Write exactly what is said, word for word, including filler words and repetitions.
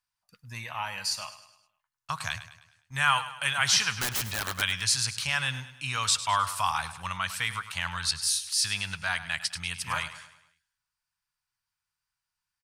the I S O. Okay. Now, and I should have mentioned to everybody, this is a Canon E O S R five, one of my favorite cameras. It's sitting in the bag next to me. It's yep. my